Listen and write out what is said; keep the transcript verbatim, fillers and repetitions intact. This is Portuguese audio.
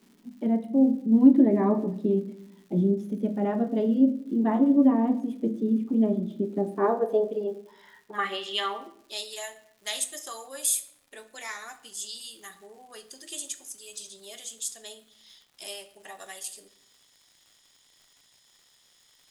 Era, tipo, muito legal, porque a gente se separava para ir em vários lugares específicos, né, a gente traçava sempre uma região, e aí ia dez pessoas procurar, pedir na rua, e tudo que a gente conseguia de dinheiro, a gente também é, comprava mais quilo.